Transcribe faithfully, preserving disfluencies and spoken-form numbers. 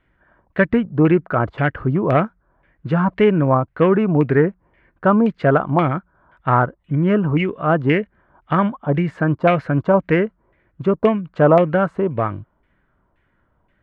ᱠᱟᱹᱴᱤᱡ ᱫᱩᱨᱤᱵ ᱠᱟᱸᱴᱪᱷᱟᱸᱴ ᱦᱩᱭᱩᱜᱼᱟ ᱡᱟᱦᱟᱸᱛᱮ ᱱᱚᱣᱟ ᱠᱟᱹᱣᱰᱤ ᱢᱩᱫᱽᱨᱮ ᱠᱟᱹᱢᱤ ᱪᱟᱞᱟᱜ ᱢᱟ ᱟᱨ ᱧᱮᱞ ᱦᱩᱭᱩᱜᱼᱟ ᱡᱮ ᱟᱢ ᱟᱹᱰᱤ ᱥᱟᱧᱪᱟᱣ ᱥᱟᱧᱪᱟᱣ ᱛᱮ ᱡᱚᱛᱚᱢ ᱪᱟᱞᱟᱣ ᱫᱟ ᱥᱮ ᱵᱟᱝ᱾